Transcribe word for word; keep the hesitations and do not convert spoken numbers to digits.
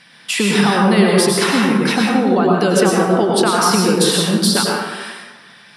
讯号内容是看也看不完的这样的爆炸性的成长。